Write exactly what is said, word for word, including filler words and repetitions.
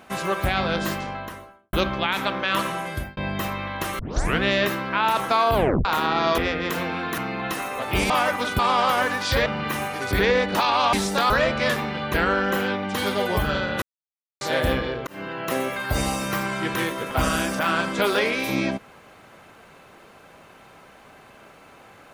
were calloused, looked like a mountain, rented out the highway. But his heart was hard and shaking, his big heart stopped breaking, turned to the woman, said, "You picked the fine time to leave."